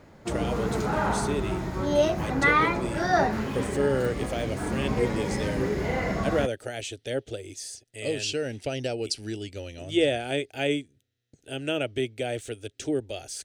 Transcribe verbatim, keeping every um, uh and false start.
Travel to another city, I typically prefer, if I have a friend who lives there, I'd rather crash at their place. And, oh, sure, and find out what's really going on. Yeah, I, I, I'm not a big guy for the tour bus